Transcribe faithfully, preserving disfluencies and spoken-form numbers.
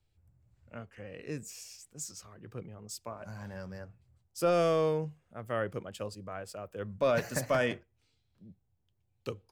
Okay, it's this is hard. You put me on the spot. I know, man. So I've already put my Chelsea bias out there, but despite the